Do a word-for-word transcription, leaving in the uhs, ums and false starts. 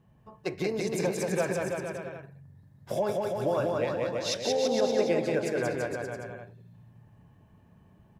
で現実が作られる。ポイントワンね、思考によって現実が作られる。